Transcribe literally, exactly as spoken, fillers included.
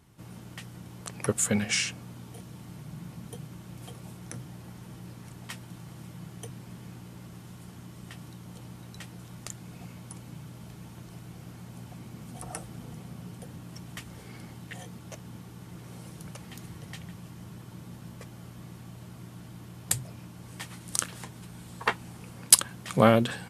Click Finish. Add